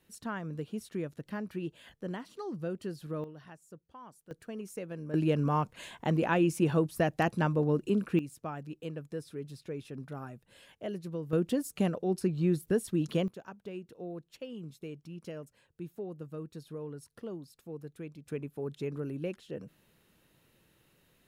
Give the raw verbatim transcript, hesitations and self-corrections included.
This time in the history of the country, the national voters' roll has surpassed the twenty-seven million mark, and the I E C hopes that that number will increase by the end of this registration drive. Eligible voters can also use this weekend to update or change their details before the voters' roll is closed for the twenty twenty-four general election.